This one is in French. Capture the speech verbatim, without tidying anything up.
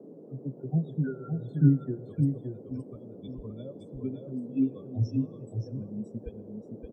Sous le sous les yeux, sous les yeux.